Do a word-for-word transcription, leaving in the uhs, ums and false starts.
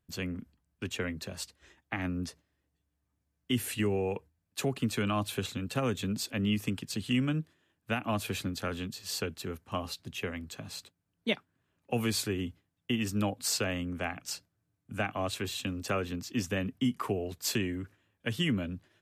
the Turing test. And if you're talking to an artificial intelligence and you think it's a human, that artificial intelligence is said to have passed the Turing test. Yeah. Obviously, it is not saying that that artificial intelligence is then equal to a human,